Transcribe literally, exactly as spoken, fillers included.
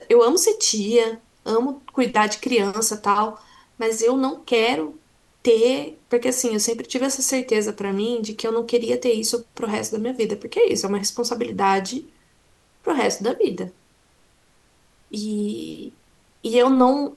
eu amo ser tia, amo cuidar de criança, tal, mas eu não quero ter, porque assim, eu sempre tive essa certeza pra mim de que eu não queria ter isso pro resto da minha vida, porque é isso, é uma responsabilidade pro resto da vida. E, e eu não,